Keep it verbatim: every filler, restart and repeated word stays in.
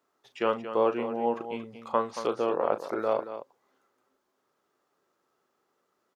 John Barrymore in Counselor at Law.